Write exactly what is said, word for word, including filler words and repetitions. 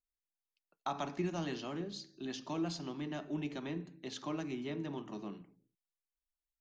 A partir d'aleshores, l'escola s'anomena únicament Escola Guillem de Mont-rodon.